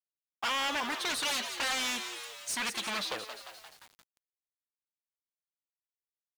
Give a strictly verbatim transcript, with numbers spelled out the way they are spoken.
ああ、まあもちろんそれはいっぱい連れてきましたよ。